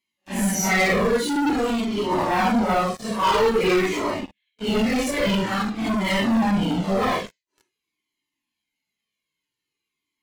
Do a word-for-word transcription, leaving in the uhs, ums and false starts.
As inspired over two million people around the world to follow their joy, to increase their income, and live more meaningful life.